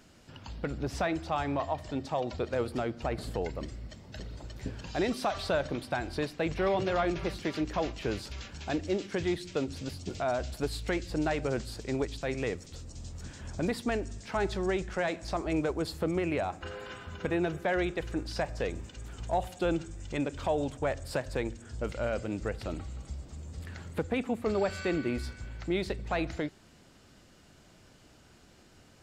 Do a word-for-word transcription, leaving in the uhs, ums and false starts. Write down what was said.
but at the same time were often told that there was no place for them. And in such circumstances, they drew on their own histories and cultures and introduced them to the, uh, to the streets and neighbourhoods in which they lived. And this meant trying to recreate something that was familiar, but in a very different setting, often in the cold, wet setting of urban Britain. For people from the West Indies, music played through